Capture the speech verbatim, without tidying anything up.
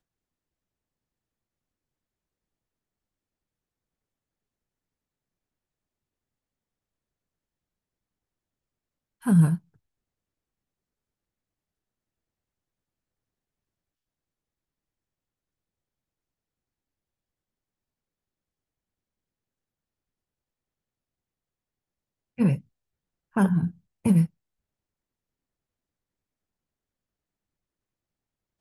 Hı hı. Evet. Hı hı. Evet.